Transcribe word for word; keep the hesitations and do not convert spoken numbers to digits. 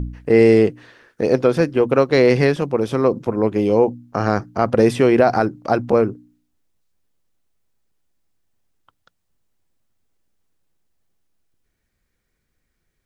Eh, entonces yo creo que es eso, por eso lo, por lo que yo ajá, aprecio ir a- al, al pueblo.